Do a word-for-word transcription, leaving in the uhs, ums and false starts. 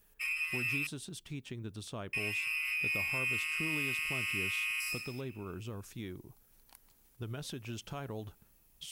where Jesus is teaching the disciples that the harvest truly is plenteous, but the laborers are few. The message is titled,